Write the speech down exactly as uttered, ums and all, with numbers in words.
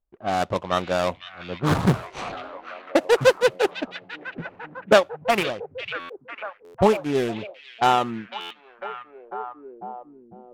uh, Pokemon Go. On the so anyway, point being, um.